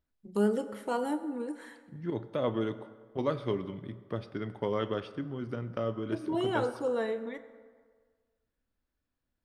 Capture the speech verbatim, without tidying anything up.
Balık falan mı? Yok, daha böyle kolay sordum. İlk baş dedim kolay başlayayım. O yüzden daha böyle O o kadar bayağı kolay mı?